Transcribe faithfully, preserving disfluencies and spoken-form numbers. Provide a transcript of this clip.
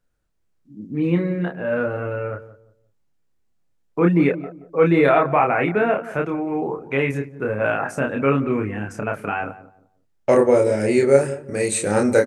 مين آه قول لي قول لي اربع لعيبه خدوا جايزه آه، احسن البالون دور، يعني احسن لاعب في العالم. أربع لعيبة ماشي. عندك